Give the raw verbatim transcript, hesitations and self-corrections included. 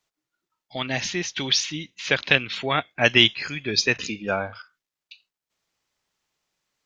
On assiste aussi certaines fois à des crues de cette rivière.